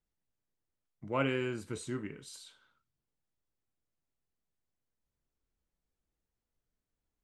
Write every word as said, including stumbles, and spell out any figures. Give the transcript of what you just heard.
What is Vesuvius?